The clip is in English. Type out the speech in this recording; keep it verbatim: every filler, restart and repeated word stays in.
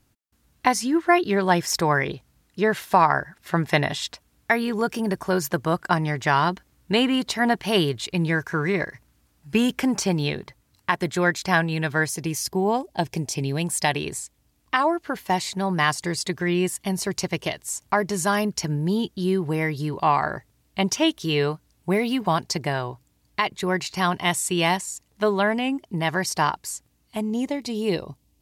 As you write your life story, you're far from finished. Are you looking to close the book on your job? Maybe turn a page in your career? Be continued at the Georgetown University School of Continuing Studies. Our professional master's degrees and certificates are designed to meet you where you are and take you where you want to go. At Georgetown S C S, the learning never stops, and neither do you.